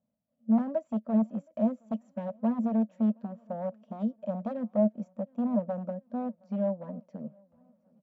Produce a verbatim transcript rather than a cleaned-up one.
Number sequence is S six five one zero three two four K and date of birth is thirteen November two zero one two.